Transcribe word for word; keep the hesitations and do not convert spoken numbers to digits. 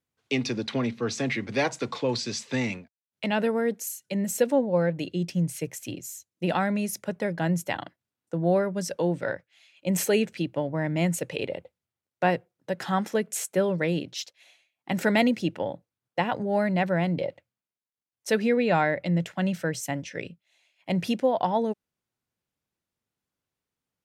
into the twenty-first century, but that's the closest thing. In other words, in the Civil War of the eighteen sixties, the armies put their guns down. The war was over. Enslaved people were emancipated. But the conflict still raged. And for many people, that war never ended. So here we are in the twenty-first century, and people all over